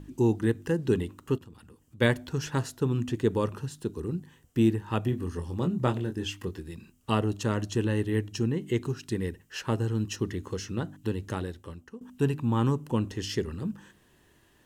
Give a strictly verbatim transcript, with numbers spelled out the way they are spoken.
ও গ্রেপ্তার দৈনিক প্রথম আলো। ব্যর্থ স্বাস্থ্যমন্ত্রীকে বরখাস্ত করুন পীর হাবিবুর রহমান বাংলাদেশ প্রতিদিন। আরও চার জেলায় রেড জোনে একুশ দিনের সাধারণ ছুটি ঘোষণা দৈনিক কালের কণ্ঠ। দৈনিক মানব কণ্ঠের শিরোনাম